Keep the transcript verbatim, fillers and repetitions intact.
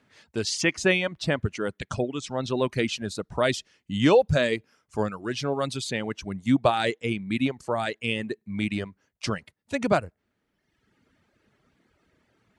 The six a.m. temperature at the coldest Runza location is the price you'll pay for an original Runza sandwich when you buy a medium fry and medium drink. Think about it.